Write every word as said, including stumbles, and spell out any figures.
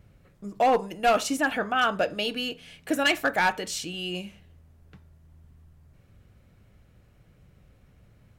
Oh, no, she's not her mom, but maybe... Because then I forgot that she...